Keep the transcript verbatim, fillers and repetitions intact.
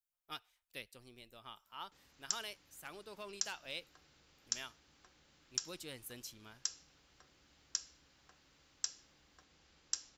啊，对，中性偏多哈。好，然后呢，散户多空力道，哎，有没有？你不会觉得很神奇吗？